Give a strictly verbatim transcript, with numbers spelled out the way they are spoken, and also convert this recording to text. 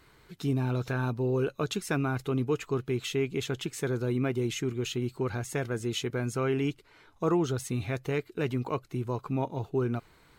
kínálatából. A Csíkszentmártoni Bocskorpékség és a Csíkszeredai Megyei Sürgősségi Kórház szervezésében zajlik a Rózsaszín hetek, legyünk aktívak ma a holnap.